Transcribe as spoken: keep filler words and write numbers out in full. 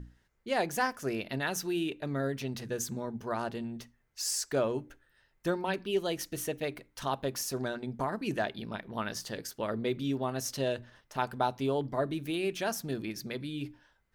Yeah, exactly. And as we emerge into this more broadened scope, there might be like specific topics surrounding Barbie that you might want us to explore. Maybe you want us to talk about the old Barbie V H S movies. Maybe